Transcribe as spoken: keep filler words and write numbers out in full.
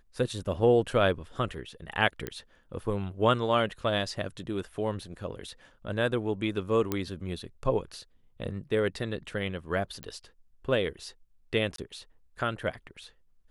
such as the whole tribe of hunters and actors, of whom one large class have to do with forms and colors, another will be the votaries of music, poets, and their attendant train of rhapsodists, players, dancers, contractors.